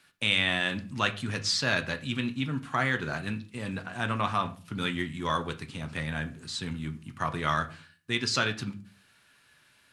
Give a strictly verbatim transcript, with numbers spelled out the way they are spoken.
And like you had said, that even even prior to that, and, and I don't know how familiar you are with the campaign. I assume you you probably are. They decided to